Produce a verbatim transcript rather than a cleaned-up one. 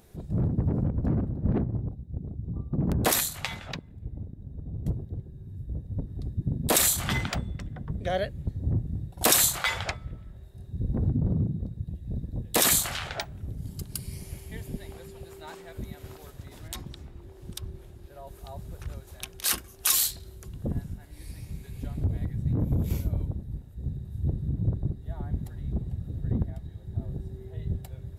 Got it? Here's the thing, this one does not have the M four feed ramps. That I'll, I'll put those in. And I'm using the junk magazine, so yeah, I'm pretty pretty happy with how it's. Hey, the